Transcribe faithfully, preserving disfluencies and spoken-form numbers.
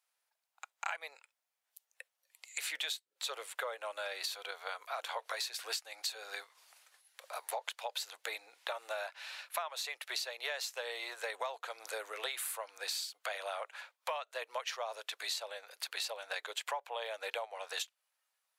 I mean, if you're just sort of going on a sort of um, ad hoc basis, listening to the uh, vox pops that have been done there, farmers seem to be saying, yes, they, they welcome the relief from this bailout, but they'd much rather to be selling to be selling their goods properly, and they don't want this